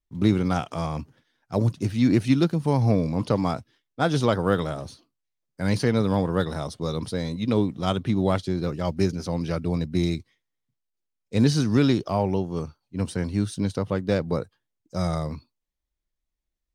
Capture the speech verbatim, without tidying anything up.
believe it or not. Um, I want if you if you're looking for a home, I'm talking about not just like a regular house. And I ain't saying nothing wrong with a regular house, but I'm saying, you know, a lot of people watch this, y'all business owners, y'all doing it big. And this is really all over, you know what I'm saying, Houston and stuff like that. But um,